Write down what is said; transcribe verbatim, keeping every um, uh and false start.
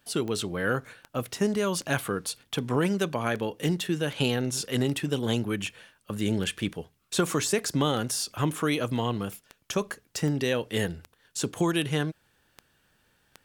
also was aware of Tyndale's efforts to bring the Bible into the hands and into the language of the English people. So for six months, Humphrey of Monmouth took Tyndale in, supported him,